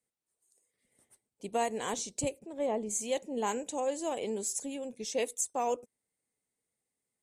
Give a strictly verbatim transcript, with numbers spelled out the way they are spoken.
Die beiden Architekten realisierten Landhäuser, Industrie- und Geschäftsbauten.